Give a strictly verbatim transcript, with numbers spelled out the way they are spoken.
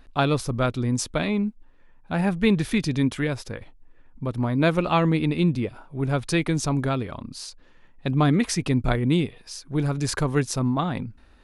I lost a battle in Spain. I have been defeated in Trieste, but my naval army in India will have taken some galleons, and my Mexican pioneers will have discovered some mine.